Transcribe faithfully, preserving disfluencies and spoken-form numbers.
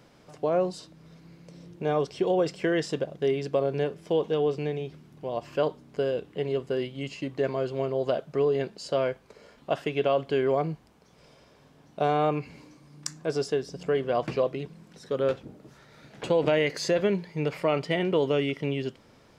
whales. Now I was cu always curious about these, but I never thought there wasn't any, well I felt that any of the YouTube demos weren't all that brilliant, so I figured I'd do one. Um, as I said, it's a three valve jobby. It's got a twelve A X seven in the front end, although you can use a